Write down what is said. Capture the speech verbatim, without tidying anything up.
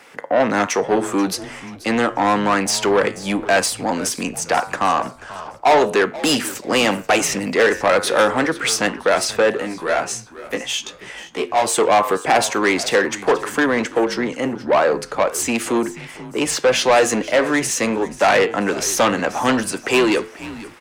all natural whole foods in their online store at U S wellness meats dot com. All of their beef, lamb, bison, and dairy products are one hundred percent grass-fed and grass-finished. They also offer pasture-raised heritage pork, free-range poultry, and wild-caught seafood. They specialize in every single diet under the sun and have hundreds of paleo,